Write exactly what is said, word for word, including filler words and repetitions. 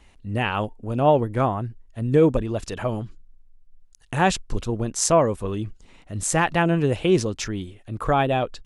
Now, when all were gone, and nobody left at home, Ashputtel went sorrowfully and sat down under the hazel tree and cried out,